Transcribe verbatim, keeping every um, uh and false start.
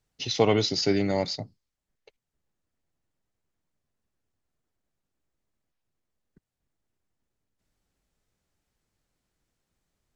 Ki sorabilirsin istediğin ne varsa.